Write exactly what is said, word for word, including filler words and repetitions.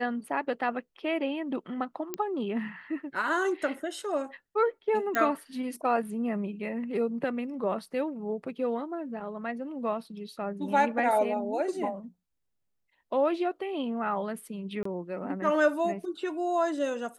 sabe? Eu tava querendo uma companhia. Ah, então fechou. Porque eu não Então, gosto de ir sozinha, amiga. Eu também não gosto. Eu vou porque eu amo as aulas, mas eu não gosto de ir tu sozinha e vai vai para ser aula muito hoje? bom. Hoje eu tenho aula, assim, de yoga lá na, Então eu vou na contigo hoje. Eu já